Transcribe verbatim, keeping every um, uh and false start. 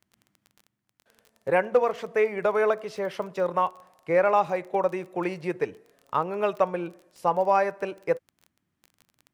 രണ്ടു വർഷത്തെ ഇടവേളയ്ക്ക് ശേഷം ചേർന്ന കേരള ഹൈക്കോടതി കൊളീജിയത്തിൽ അംഗങ്ങൾ തമ്മിൽ സമവായത്തിൽ